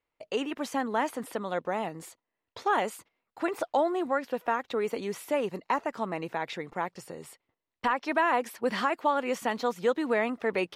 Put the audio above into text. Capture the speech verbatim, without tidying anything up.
eighty percent less than similar brands. Plus, Quince only works with factories that use safe and ethical manufacturing practices. Pack your bags with high-quality essentials you'll be wearing for vacation.